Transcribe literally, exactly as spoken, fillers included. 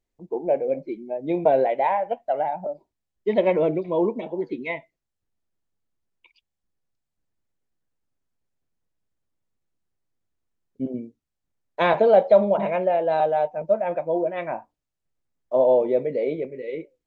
cũng là đội hình xịn mà, nhưng mà lại đá rất tào lao hơn. Chứ thật ra đội hình lúc mẫu lúc nào cũng là xịn nha. Ừ. À tức là trong ngoại hạng Anh là là là thằng Tottenham gặp MU Anh An à? Ồ ồ, giờ mới để ý, giờ mới để ý.